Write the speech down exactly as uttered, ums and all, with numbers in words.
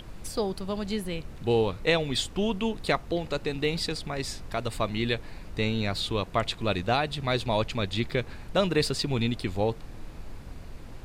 solto, vamos dizer. Boa. É um estudo que aponta tendências, mas cada família tem a sua particularidade. Mais uma ótima dica da Andressa Simonini, que volta